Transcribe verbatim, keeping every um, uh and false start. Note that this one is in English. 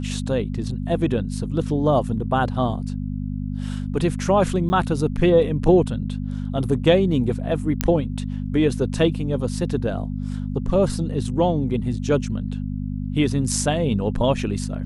state is an evidence of little love and a bad heart. But if trifling matters appear important, and the gaining of every point be as the taking of a citadel, the person is wrong in his judgment. He is insane or partially so.